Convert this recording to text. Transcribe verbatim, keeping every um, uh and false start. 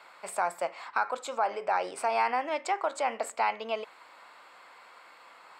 എഹ്സാസ് ആ കുറച്ച് വലുതായി. സയാന എന്ന് വെച്ചാൽ കുറച്ച് അണ്ടർസ്റ്റാൻഡിങ് അല്ലേ